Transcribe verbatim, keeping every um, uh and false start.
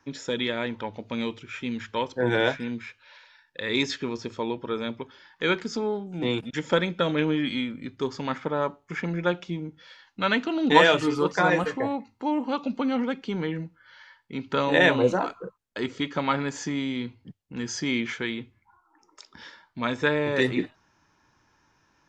de Série A, então acompanha outros times, torce para outros uhum. times. É, esses que você falou, por exemplo. Eu é que sou Sim. diferentão mesmo e, e, e torço mais para os times daqui. Não é nem que eu não gosto é, dos outros, é mais por, por acompanhar os daqui mesmo. Então, é, mas a... aí fica mais nesse, nesse eixo aí. Mas é... Entendi.